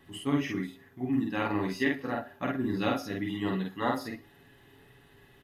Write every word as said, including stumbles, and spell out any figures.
устойчивость гуманитарного сектора Организации Объединенных Наций,